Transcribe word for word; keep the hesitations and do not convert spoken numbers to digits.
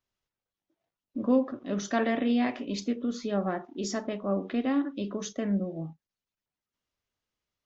Guk Euskal Herriak instituzio bat izateko aukera ikusten dugu.